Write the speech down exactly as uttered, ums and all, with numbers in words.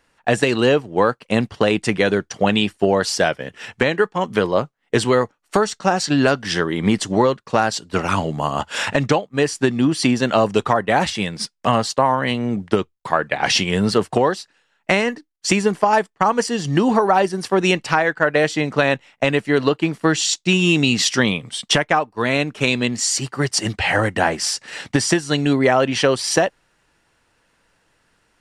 as they live, work, and play together twenty-four seven. Vanderpump Villa is where first-class luxury meets world-class drama. And don't miss the new season of The Kardashians, uh, starring the Kardashians, of course. And season five promises new horizons for the entire Kardashian clan. And if you're looking for steamy streams, check out Grand Cayman Secrets in Paradise, the sizzling new reality show set